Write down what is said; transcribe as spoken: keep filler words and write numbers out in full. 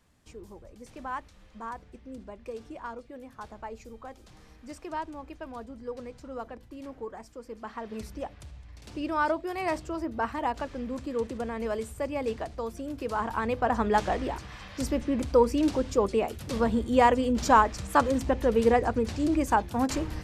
शुरू हो गए, जिसके बाद बात इतनी बढ़ गई कि आरोपियों ने हाथापाई शुरू कर दी, जिसके बाद मौके पर मौजूद लोगों ने छुड़वाकर तीनों को रेस्टोरेंट से बाहर भेज दिया। तीनों आरोपियों ने रेस्टोरेंट से बाहर आकर तंदूर की रोटी बनाने वाली सरिया लेकर तौसीम के बाहर आने पर हमला कर दिया, जिसमें पीड़ित तौसीम को चोटें आई। वहीं ERV in charge sub inspector Vigraj अपनी टीम के साथ पहुंचे